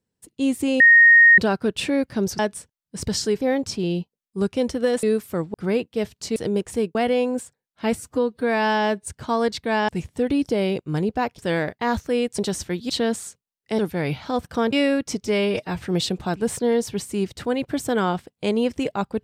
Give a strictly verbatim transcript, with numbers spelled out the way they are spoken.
It's easy. Aqua True comes with ads, especially if you're in tea. Look into this for great gift to it makes a weddings, high school grads, college grads, the thirty-day money-back their athletes, and just for you, just and are very health conscious. You today, Affirmation Pod listeners receive twenty percent off any of the Aqua